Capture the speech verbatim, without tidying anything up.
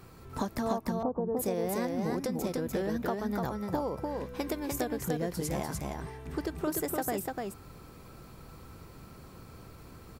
버터와 곰팡을 제외한 모든 재료를 한꺼번에 넣고 핸드믹서로 돌려주세요. 푸드 프로세서가 있어